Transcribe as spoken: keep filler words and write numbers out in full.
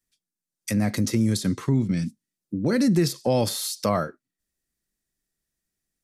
and that continuous improvement. Where did this all start?